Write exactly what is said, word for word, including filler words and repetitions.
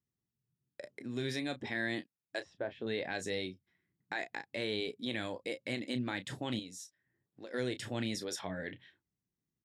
losing a parent, especially as a, a, a you know, in, in my twenties, early twenties was hard.